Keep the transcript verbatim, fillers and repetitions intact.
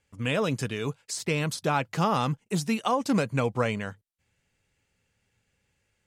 Mailing to do, Stamps dot com is the ultimate no-brainer.